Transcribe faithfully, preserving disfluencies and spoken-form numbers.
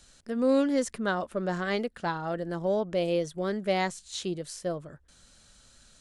The moon has come out from behind a cloud, and the whole bay is one vast sheet of silver.